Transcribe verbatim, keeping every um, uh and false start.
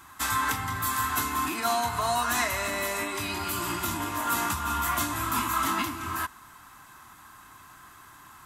io vorrei.